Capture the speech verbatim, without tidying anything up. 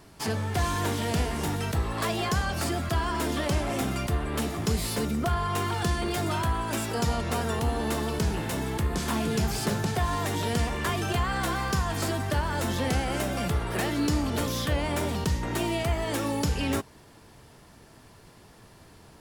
Все та же, а я все та же, и пусть судьба не ласкова порой, а я все так же, а я все так же храню в душе и веру, и любовь.